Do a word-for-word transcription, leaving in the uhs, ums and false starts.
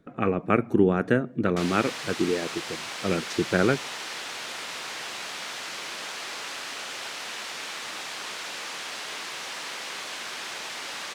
a la part croata de la Mar Adriàtica, a l'arxipèlag